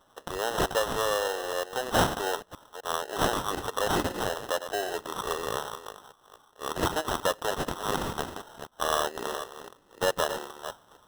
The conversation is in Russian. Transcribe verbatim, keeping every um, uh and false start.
Я сказал о том, что участие сопротивления по поводу ресурсов, о том, что